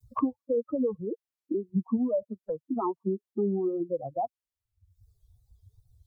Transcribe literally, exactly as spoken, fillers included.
course colorée. Et du coup, euh, ça se passe en fonction euh, de la date.